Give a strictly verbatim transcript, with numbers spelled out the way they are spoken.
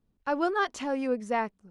I will not tell you exactly.